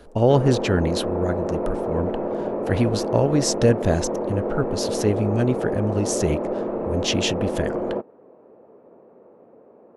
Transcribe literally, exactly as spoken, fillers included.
All his journeys were ruggedly performed, for he was always steadfast in a purpose of saving money for Emily's sake when she should be found.